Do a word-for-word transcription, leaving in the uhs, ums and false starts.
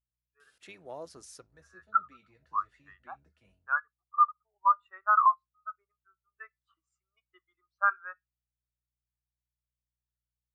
She was as submissive and obedient as if he had been the king. Yani bu kanıtı olan şeyler aslında benim gözümde kesinlikle bilimsel ve